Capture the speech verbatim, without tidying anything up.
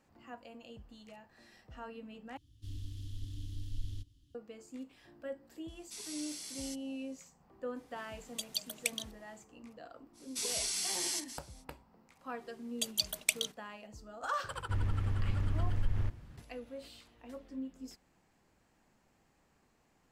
have any idea how you made my so busy, but please, please, please don't die sa next season of The Last Kingdom. Part of me will die as well. I hope, I wish, I hope to meet you soon.